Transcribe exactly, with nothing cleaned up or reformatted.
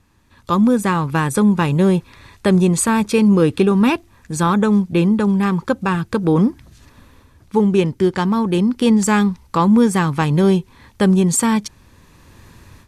Có mưa rào và dông vài nơi, tầm nhìn xa trên mười ki lô mét, gió đông đến đông nam cấp ba, cấp bốn. Vùng biển từ Cà Mau đến Kiên Giang có mưa rào vài nơi, tầm nhìn xa